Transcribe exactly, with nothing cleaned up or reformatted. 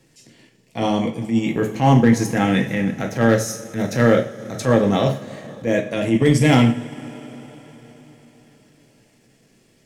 Um, the Rav Palm brings this down in, in Ataras, in Atara, Atara L'Melech, that uh, he brings down